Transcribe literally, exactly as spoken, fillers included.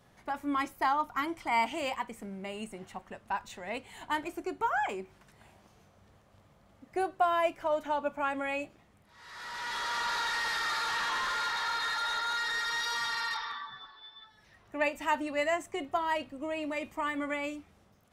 But for myself and Claire here at this amazing chocolate factory, um, it's a goodbye. Goodbye, Coldharbour Primary. Great to have you with us. Goodbye, Greenway Primary.